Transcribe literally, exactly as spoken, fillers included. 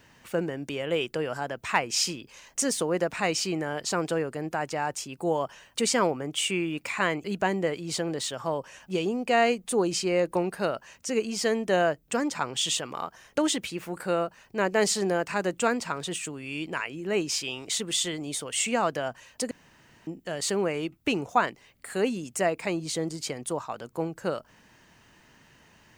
分门别类都有它的派系。这所谓的派系呢，上周有跟大家提过，就像我们去看一般的医生的时候，也应该做一些功课。这个医生的专长是什么？都是皮肤科，那但是呢，他的专长是属于哪一类型？是不是你所需要的？这个呃，身为病患，可以在看医生之前做好的功课。